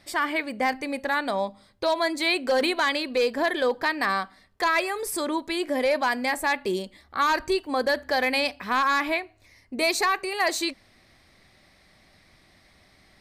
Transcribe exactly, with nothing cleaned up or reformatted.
आहे विद्यार्थी मित्रांनो, तो म्हणजे गरीब आणि बेघर लोकांना कायमस्वरूपी घरे बांधण्यासाठी आर्थिक मदत करणे हा आहे। देशातील अशी